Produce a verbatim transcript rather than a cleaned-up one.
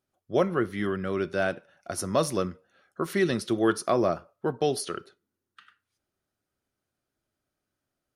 One reviewer noted that, as a Muslim, her feelings towards Allah were bolstered.